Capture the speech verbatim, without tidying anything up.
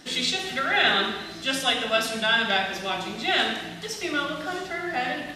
She shifted around, just like the Western Diamondback was watching Jim. This female would kind of turn her head